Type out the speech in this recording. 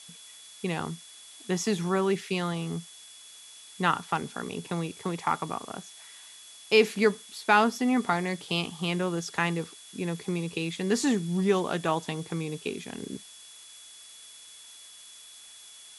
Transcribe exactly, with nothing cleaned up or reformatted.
you know, this is really feeling not fun for me. Can we, can we talk about this? If your spouse and your partner can't handle this kind of, you know, communication, this is real adulting communication.